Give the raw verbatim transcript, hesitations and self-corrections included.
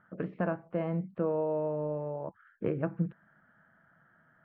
prestare attento e appunto